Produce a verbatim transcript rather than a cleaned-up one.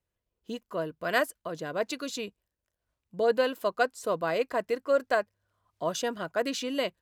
ही कल्पनाच अजापाची कशी. बदल फकत सोबायेखातीर करतात अशें म्हाका दिशिल्लें.